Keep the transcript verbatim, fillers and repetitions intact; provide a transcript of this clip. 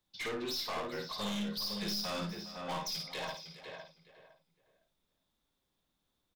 George's father claims his son is wanting death.